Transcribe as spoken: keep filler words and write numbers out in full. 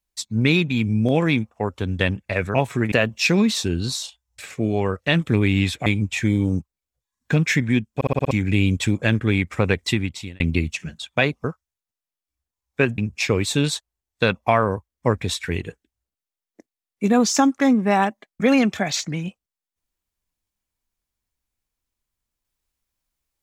It's maybe more important than ever, offering that choices for employees are going to contribute positively into employee productivity and engagement by building choices that are orchestrated. You know, something that really impressed me